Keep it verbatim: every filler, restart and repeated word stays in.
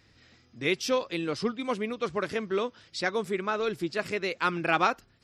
De hecho, en los últimos minutos, por ejemplo, se ha confirmado el fichaje de Amrabat,